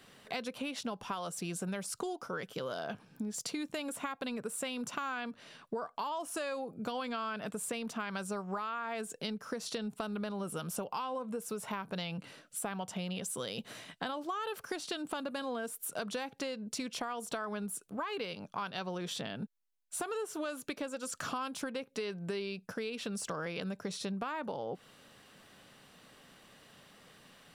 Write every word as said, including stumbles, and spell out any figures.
educational policies and their school curricula. These two things happening at the same time were also going on at the same time as a rise in Christian fundamentalism. So all of this was happening simultaneously. And a lot of Christian fundamentalists objected to Charles Darwin's writing on evolution. Some of this was because it just contradicted the creation story in the Christian Bible.